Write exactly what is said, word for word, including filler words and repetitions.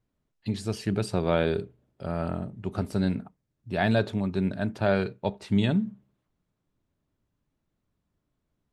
Eigentlich ist das viel besser, weil äh, du kannst dann den, die Einleitung und den Endteil optimieren.